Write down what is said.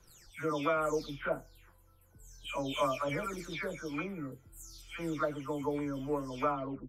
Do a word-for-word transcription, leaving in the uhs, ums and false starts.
than a wide open shot. So uh, a heavily contested leaner seems like it's going to go in more than a wide open